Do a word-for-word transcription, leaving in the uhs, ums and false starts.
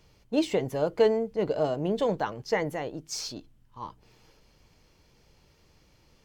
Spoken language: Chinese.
你选择跟这个呃民众党站在一起啊，